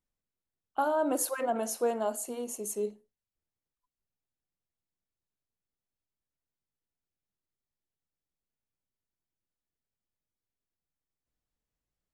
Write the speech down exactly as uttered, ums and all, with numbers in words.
Ah, me suena, me suena, sí, sí, sí.